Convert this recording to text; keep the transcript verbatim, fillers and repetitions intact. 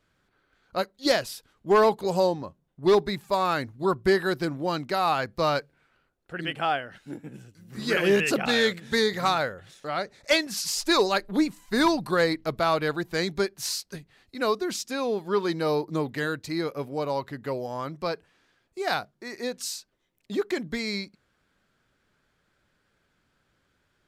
Uh, yes, we're Oklahoma. We'll be fine. We're bigger than one guy, but pretty big hire. really yeah, it's big a big, hire. big hire, right? And still, like, we feel great about everything, but you know, there's still really no no guarantee of what all could go on. But yeah, it's you can be.